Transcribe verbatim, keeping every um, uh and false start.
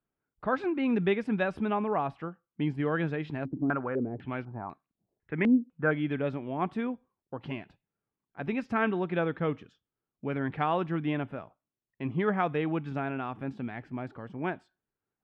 Carson being the biggest investment on the roster means the organization has to find a way to maximize the talent. To me, Doug either doesn't want to or can't. I think it's time to look at other coaches, whether in college or the N F L, and hear how they would design an offense to maximize Carson Wentz.